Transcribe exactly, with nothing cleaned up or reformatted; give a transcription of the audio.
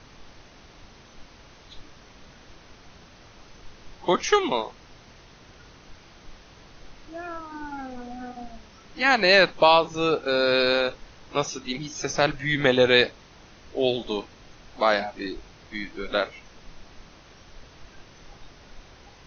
Koçu mu? Yani evet, bazı ee, nasıl diyeyim, hissesel büyümeleri oldu. Bayağı bir büyüdüler.